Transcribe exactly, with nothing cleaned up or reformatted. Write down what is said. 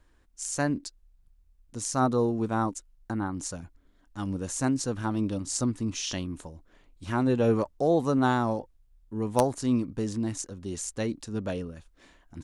sent the saddle without an answer, and with a sense of having done something shameful. He handed over all the now revolting business of the estate to the bailiff, and